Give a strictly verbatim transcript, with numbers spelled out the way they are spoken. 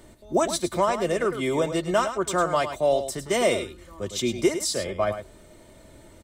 Woods declined an interview and did not return my call today, but she did say by